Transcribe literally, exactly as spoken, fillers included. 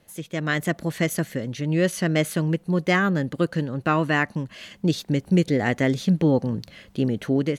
sich der Mainzer Professor für Ingenieursvermessung mit modernen Brücken und Bauwerken, nicht mit mittelalterlichen Burgen. Die Methode